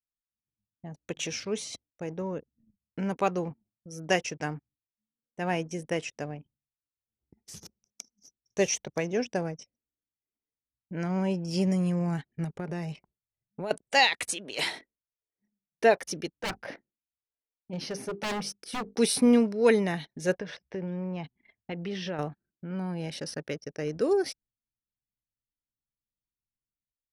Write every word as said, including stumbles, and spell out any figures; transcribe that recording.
Щас почешусь, пойду нападу, сдачу дам. Давай, иди сдачу давай. Сдачу-то пойдешь давать? Ну, иди на него, нападай. Вот так тебе. Так тебе, так. Я сейчас отомстю, пусть не больно за то, что ты меня обижал. Ну, я сейчас опять отойду.